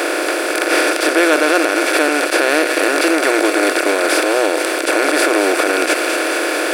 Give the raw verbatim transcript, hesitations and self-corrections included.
집에 가다가 남편 차에 엔진 경고등이 들어와서 정비소로 가는 중.